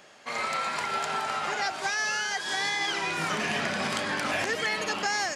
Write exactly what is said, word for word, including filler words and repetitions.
For the bridesmaids! Who's ready to go bug?